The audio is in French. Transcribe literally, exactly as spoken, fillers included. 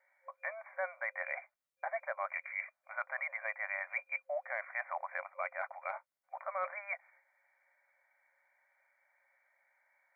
Une scène d'intérêt. Avec la banque Q, vous obtenez des intérêts élevés et aucun frais sur vos services bancaires courants. Autrement dit,